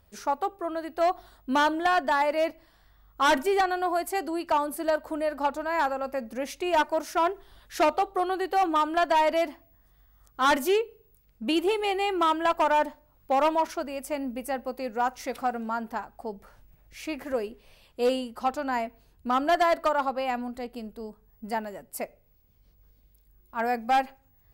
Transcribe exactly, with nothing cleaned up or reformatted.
শতপ্রণোদিত মামলা দায়েরের আর্জি জানানো হয়েছে। দুই কাউন্সিলর খুনের ঘটনায় আদালতের দৃষ্টি আকর্ষণ। শতপ্রণোদিত মামলা দায়েরের আর্জি বিধি মেনে মামলা করার পরামর্শ দিয়েছেন বিচারপতি রাজশেখর মান্থা। খুব শীঘ্রই এই ঘটনায় মামলা দায়ের করা হবে এমনটাই কিন্তু জানা যাচ্ছে। আরো একবার